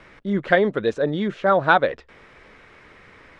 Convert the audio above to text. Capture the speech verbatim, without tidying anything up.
You came for this, and you shall have it.